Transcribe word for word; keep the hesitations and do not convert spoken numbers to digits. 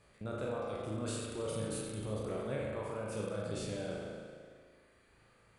na temat aktywności społecznej osób niepełnosprawnych. Konferencja odbędzie się